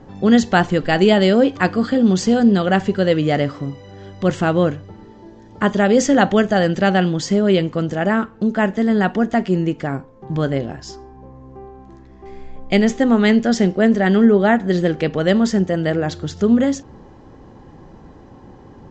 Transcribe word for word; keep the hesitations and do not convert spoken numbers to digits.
un espacio que a día de hoy acoge el Museo Etnográfico de Villarejo. Por favor, atraviese la puerta de entrada al museo y encontrará un cartel en la puerta que indica Bodegas. En este momento se encuentra en un lugar desde el que podemos entender las costumbres